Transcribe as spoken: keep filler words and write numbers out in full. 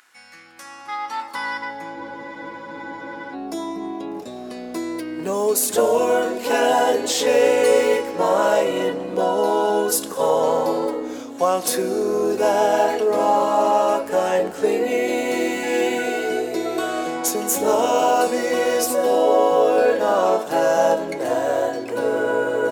No storm can shake my inmost calm, while to that rock I'm clinging. Since love is Lord of heaven and earth,